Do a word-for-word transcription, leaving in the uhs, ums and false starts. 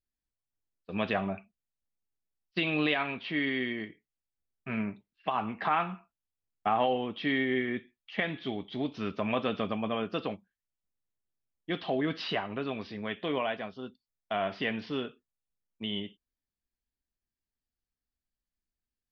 怎么讲呢？尽量去嗯反抗，然后去劝阻阻止怎么怎怎怎么怎么这种又偷又抢的这种行为，对我来讲是呃显示你